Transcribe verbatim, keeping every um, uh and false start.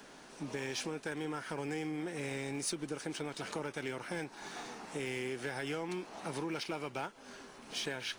בשמונת הימים האחרונים ניסו בדרכים שונות לחקור את אליאור חן, והיום עברו לשלב הבא,